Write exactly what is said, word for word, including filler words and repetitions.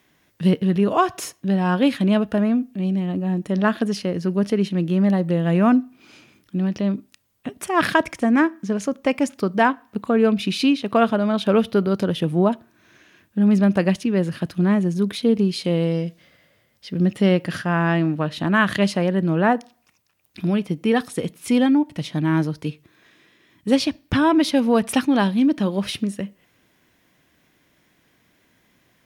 ולראות ולהעריך, אני הרבה פעמים, והנה רגע, נתן לך את זה, שזוגות שלי שמגיעים אליי בהיריון, אני אומרת להם, הצעה אחת קטנה, זה לעשות טקס תודה בכל יום שישי, שכל אחד אומר שלוש תודות על השבוע, ולא מזמן פגשתי באיזה חתונה, איזה זוג שלי, ש... שבאמת ככה, שנה אחרי שהילד נולד, אמרו לי, תדעי לך, זה הציל לנו את השנה הזאת. זה שפעם בשבוע הצלחנו להרים את הראש מזה,